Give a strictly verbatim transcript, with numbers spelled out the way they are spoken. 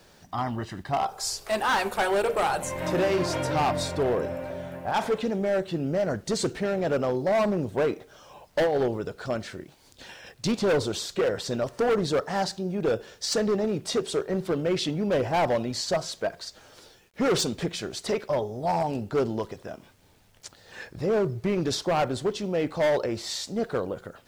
I'm Richard Cox. And I'm Carlota Broads. Today's top story. African American men are disappearing at an alarming rate all over the country. Details are scarce, and authorities are asking you to send in any tips or information you may have on these suspects. Here are some pictures. Take a long, good look at them. They are being described as what you may call a snicker licker.